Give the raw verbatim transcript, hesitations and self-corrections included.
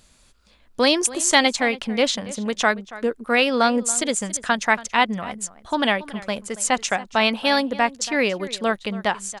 Blames the sanitary conditions in which our gray-lunged citizens contract adenoids, pulmonary complaints, et cetera by inhaling the bacteria which lurk in dust.